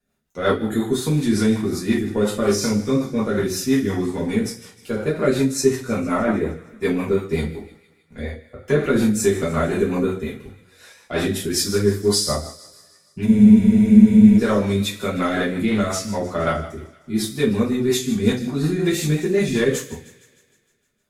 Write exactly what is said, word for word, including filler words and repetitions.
Tá? O que eu costumo dizer, inclusive, pode parecer um tanto quanto agressivo em alguns momentos, que até para a gente ser canalha demanda tempo. Né? Até para a gente ser canalha demanda tempo. A gente precisa reforçar. Literalmente canalha, ninguém nasce mau caráter. Isso demanda investimento, inclusive investimento energético.